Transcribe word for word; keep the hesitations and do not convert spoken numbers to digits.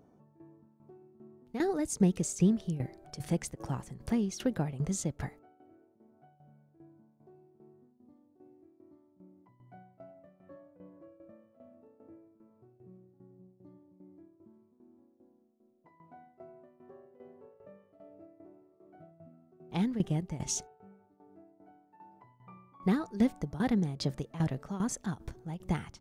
Now let's make a seam here to fix the cloth in place regarding the zipper. And we get this. Now lift the bottom edge of the outer cloth up like that.